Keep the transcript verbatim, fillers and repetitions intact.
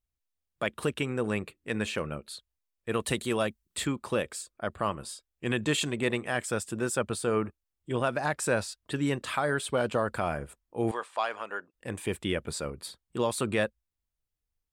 by clicking the link in the show notes. It'll take you like two clicks, I promise. In addition to getting access to this episode, you'll have access to the entire Swag archive, over five hundred fifty episodes. You'll also get